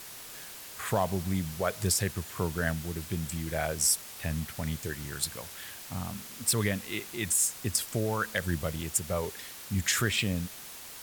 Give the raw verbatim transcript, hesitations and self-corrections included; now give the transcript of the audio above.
probably what this type of program would have been viewed as ten, twenty, thirty years ago. Um, so again, it, it's it's for everybody. It's about nutrition,